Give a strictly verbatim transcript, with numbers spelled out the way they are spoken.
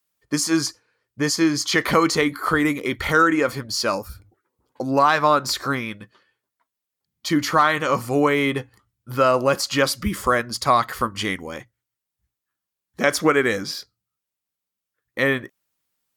This is this is Chakotay creating a parody of himself live on screen to try and avoid the let's just be friends talk from Janeway. That's what it is. And